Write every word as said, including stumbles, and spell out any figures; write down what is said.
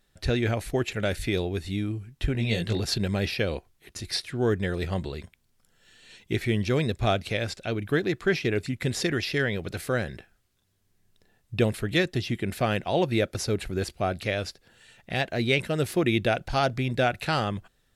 tell you how fortunate I feel with you tuning in to listen to my show. It's extraordinarily humbling. If you're enjoying the podcast, I would greatly appreciate it if you'd consider sharing it with a friend. Don't forget that you can find all of the episodes for this podcast at a yank on the footy dot podbean dot com